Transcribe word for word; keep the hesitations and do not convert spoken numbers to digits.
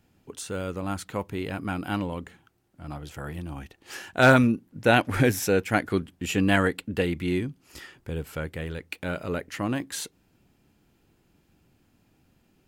what's uh, the last copy at Mount Analog, and I was very annoyed. Um, that was a track called Generic Debut, a bit of uh, Gaelic uh, electronics.